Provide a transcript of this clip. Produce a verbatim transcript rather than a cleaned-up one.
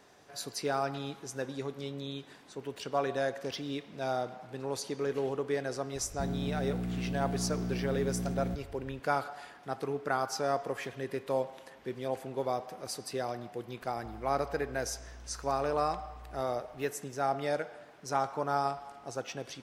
sociální znevýhodnění. Jsou to třeba lidé, kteří v minulosti byli dlouhodobě nezaměstnaní a je obtížné, aby se udrželi ve standardních podmínkách na trhu práce, a pro všechny tyto by mělo fungovat sociální podnikání. Vláda tedy dnes schválila věcný záměr zákona a začne přípravu